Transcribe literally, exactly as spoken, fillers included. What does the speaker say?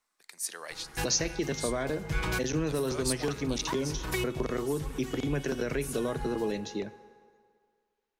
La séquia de Favara és una de les de majors dimensions, recorregut i perímetre de reg de l'Horta de València.